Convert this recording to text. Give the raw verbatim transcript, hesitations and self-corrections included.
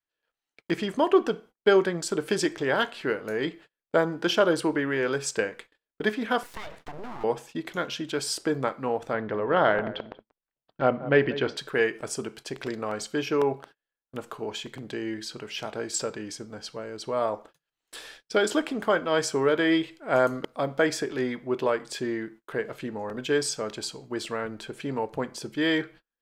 If you've modelled the building sort of physically accurately, then the shadows will be realistic. But if you have north, you can actually just spin that north angle around, um, maybe just to create a sort of particularly nice visual. And of course you can do sort of shadow studies in this way as well. So it's looking quite nice already. Um, I basically would like to create a few more images, so I'll just sort of whiz around to a few more points of view.